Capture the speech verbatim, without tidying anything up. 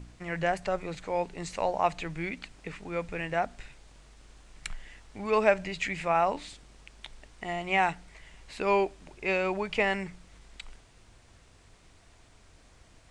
on your desktop. It's called install after boot. If we open it up, we will have these three files, and yeah, so uh, we can